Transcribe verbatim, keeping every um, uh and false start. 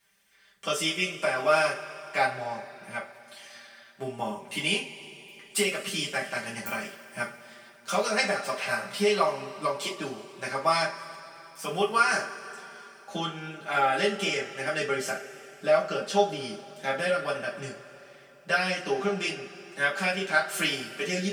perceiving แปลว่าการมองนะครับมุมมองทีนี้ J กับ P แตกต่างกันอย่างไรนะครับเขาก็ให้แบบสอบถามที่ให้ลองลองคิดดูนะครับว่าสมมุติว่าคุณเล่นเกมนะครับในบริษัทแล้วเกิดโชคดีนะครับได้รางวัลอันดับหนึ่งได้ตั๋วเครื่องบินนะครับค่าที่พักฟรีไปเที่ยว